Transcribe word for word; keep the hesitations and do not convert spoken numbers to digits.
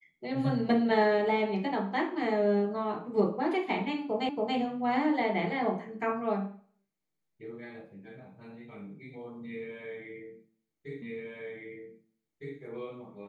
Nên mình mình mà làm những cái động tác mà ngo vượt quá cái khả năng của ngày của ngày hôm qua á là đã là một thành công rồi. Yoga là thể thao bản thân, chứ còn những cái môn như pickleball hoặc là